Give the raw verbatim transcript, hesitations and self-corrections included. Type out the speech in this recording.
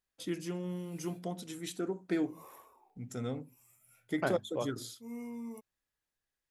partir de um, de um ponto de vista europeu, entendeu? O que, que tu É, acha pode. disso?